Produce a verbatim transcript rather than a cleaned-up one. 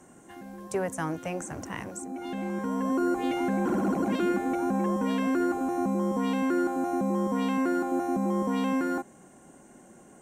do its own thing sometimes.